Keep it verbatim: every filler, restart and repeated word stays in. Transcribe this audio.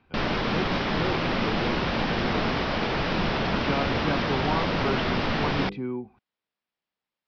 John chapter one, verses twenty-two